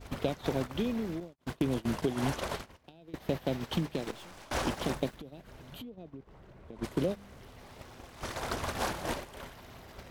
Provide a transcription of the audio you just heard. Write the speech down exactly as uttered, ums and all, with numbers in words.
car sera de nouveau impliqué dans une polémique avec sa femme Kim Kardashian et qui impactera durablement.